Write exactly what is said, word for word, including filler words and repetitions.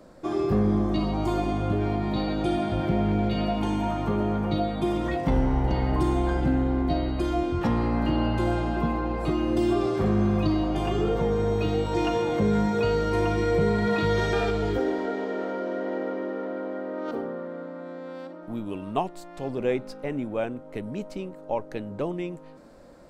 We will not tolerate anyone committing or condoning